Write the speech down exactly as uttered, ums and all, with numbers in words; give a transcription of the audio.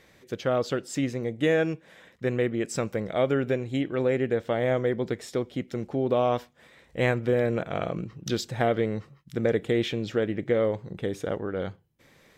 If the child starts seizing again, then maybe it's something other than heat related if I am able to still keep them cooled off. And then um, just having the medications ready to go in case that were to